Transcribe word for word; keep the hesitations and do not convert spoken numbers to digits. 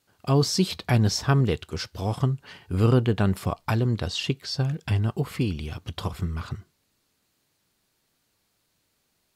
Aus Sicht eines Hamlet gesprochen, würde dann vor allem das Schicksal einer Ophelia betroffen machen.